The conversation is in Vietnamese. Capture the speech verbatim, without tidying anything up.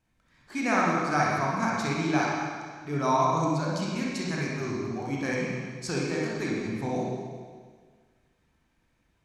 Khi nào được giải phóng hạn chế đi lại? Điều đó có hướng dẫn chi tiết trên trang điện tử của Bộ Y tế, Sở Y tế các tỉnh, thành phố.